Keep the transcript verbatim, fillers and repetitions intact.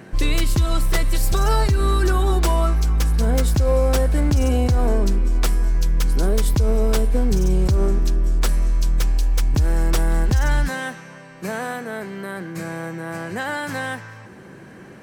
Ты еще встретишь свою любовь. Знаешь, что это не он. Знаешь, что это не он. На-на-на-на, на-на-на-на-на-на.